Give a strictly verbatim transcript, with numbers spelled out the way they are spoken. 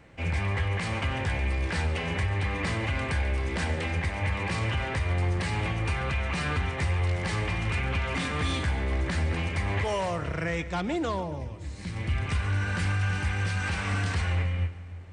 Correcaminos.